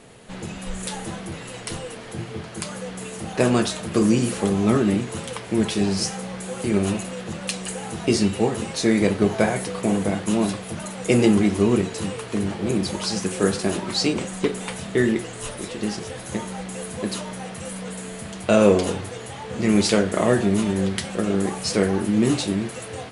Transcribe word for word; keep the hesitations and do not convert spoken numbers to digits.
that much belief or learning, which is, you know, is important. So you got to go back to cornerback one and then reload it to the wings, which is the first time that you've seen it. Yep, here you, which it isn't. Yep. That's, oh, then we started arguing or, or started mentioning